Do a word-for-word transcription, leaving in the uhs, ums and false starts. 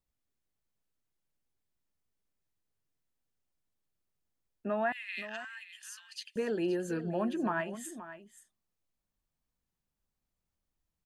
Não é? Ai, que sorte, que beleza, bom demais.